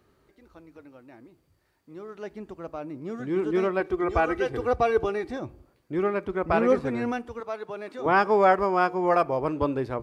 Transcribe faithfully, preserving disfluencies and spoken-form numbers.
किन खण्डीकरण गर्ने हामी न्युरोडलाई किन टुक्रा पार्ने न्युरोडलाई टुक्रा पारेर टुक्रा पारेर बनेको थियो न्युरोडलाई टुक्रा पारेर निर्माण टुक्रा पारेर बनेको थियो उहाँको वार्डमा उहाँको वडा भवन बन्दैछ